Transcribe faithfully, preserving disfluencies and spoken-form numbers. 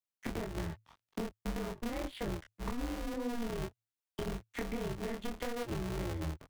together with the operation of Green Only in today digital email.